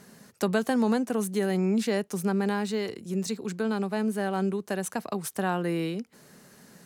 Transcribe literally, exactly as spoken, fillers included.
To byl ten moment rozdělení, že to znamená, že Jindřich už byl na Novém Zélandu, Tereska v Austrálii.